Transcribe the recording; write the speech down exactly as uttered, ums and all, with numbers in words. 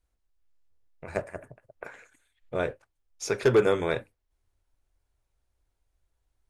Ouais. Sacré bonhomme, ouais.